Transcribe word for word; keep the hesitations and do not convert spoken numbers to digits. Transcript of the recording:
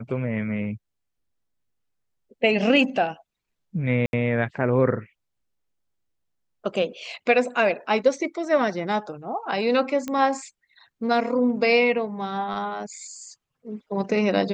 Esto me, me, Te irrita. me da calor. Ok, pero a ver, hay dos tipos de vallenato, ¿no? Hay uno que es más, más rumbero, más, ¿cómo te dijera yo?